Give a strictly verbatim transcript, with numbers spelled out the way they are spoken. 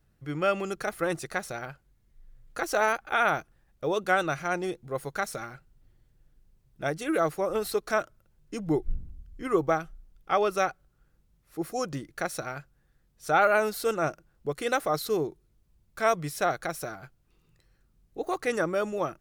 Bimaa mu no ka French kasa. Kasa a ɛwɔ Ghana ha ne Borɔfo kasa. Nigeriafoɔ nso ka Igbo, Yoruba, Hausa, Fulfulde kasa. Saa ara nso na Burkina Faso ka Bisa kasa. Wokɔ Kenya man mu a